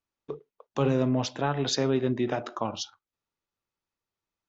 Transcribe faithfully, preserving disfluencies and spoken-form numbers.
per a demostrar la seva identitat corsa.